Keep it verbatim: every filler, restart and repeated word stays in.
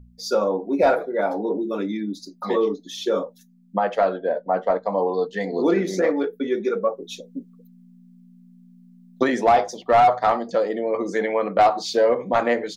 So we got to figure out what we're going to use to close Mitch. the show. Might try to do that. Might try to come up with a little jingle. What do you say with, for your Get a Bucket show? Please like, subscribe, comment, tell anyone who's anyone about the show. My name is